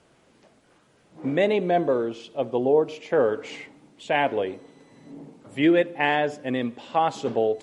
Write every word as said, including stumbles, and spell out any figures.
Many members of the Lord's church, sadly, view it as an impossible